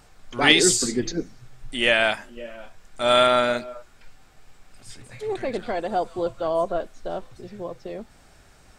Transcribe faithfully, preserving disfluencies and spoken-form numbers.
Reese is pretty good too. Yeah. Yeah. Uh, I think I could try to help lift all that stuff as well too.